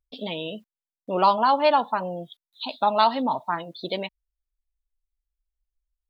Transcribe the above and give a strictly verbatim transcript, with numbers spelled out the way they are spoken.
ไหนหนูลองเล่าให้เราฟังให้ลองเล่าให้หมอฟังอีกทีได้ไหม